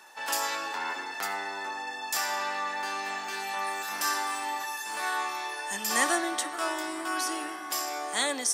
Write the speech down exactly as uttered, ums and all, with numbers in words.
I never meant to close you, and it's